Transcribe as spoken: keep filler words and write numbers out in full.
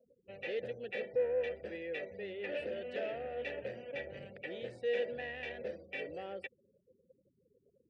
They took me to court where I faced the judge. He said, man, you must